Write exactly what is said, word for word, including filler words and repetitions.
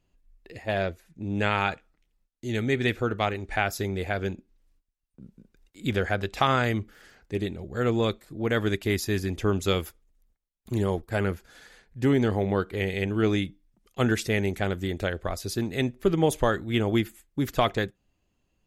have not, you know, maybe they've heard about it in passing. They haven't either had the time, they didn't know where to look, whatever the case is in terms of, you know, kind of doing their homework and, and really understanding kind of the entire process. And and for the most part, you know, we've we've talked at